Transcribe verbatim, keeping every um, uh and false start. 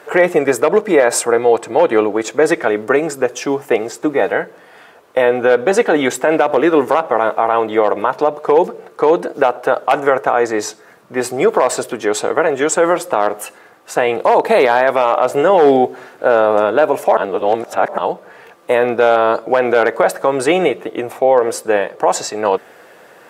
creating this W P S remote module, which basically brings the two things together. And uh, basically, you stand up a little wrapper around your MATLAB code, code that uh, advertises this new process to GeoServer, and GeoServer starts saying, oh, okay, I have a, a snow uh, level four now. And uh, when the request comes in, it informs the processing node.